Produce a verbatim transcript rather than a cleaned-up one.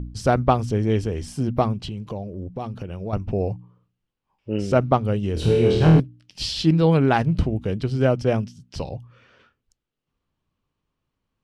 三棒谁谁谁，四棒轻功，五棒可能万波，嗯，三棒可能野村佑希，他们心中的蓝图可能就是要这样子走。